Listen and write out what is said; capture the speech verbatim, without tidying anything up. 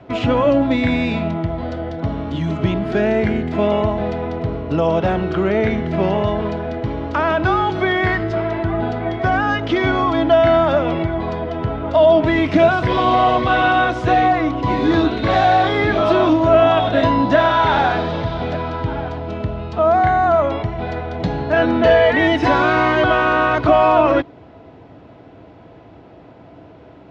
Show me you've been faithful, Lord, I'm grateful. I know it, thank you enough. Oh, because for my sake you came to earth and died. Oh, and anytime I call